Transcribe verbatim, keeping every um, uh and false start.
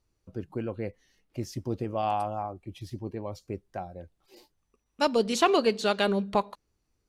per quello che, che si poteva che ci si poteva aspettare. Vabbè, diciamo che giocano un po'